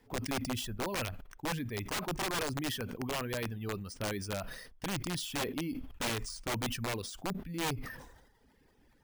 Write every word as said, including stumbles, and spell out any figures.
kod tri tisuće dolara, kužite, i tako treba razmišljati. Uglavnom ja idem nju odmah staviti za tri tisuće petsto, bit ću malo skuplji,